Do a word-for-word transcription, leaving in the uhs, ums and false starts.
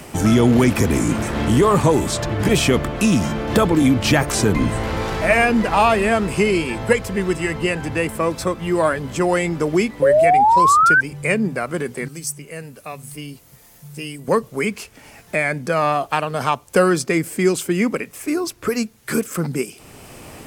The Awakening. Your host, Bishop E W Jackson. And I am he. Great to be with you again today, folks. Hope you are enjoying the week. We're getting close to the end of it, at, the, at least the end of the the work week. And uh, I don't know how Thursday feels for you, but it feels pretty good for me.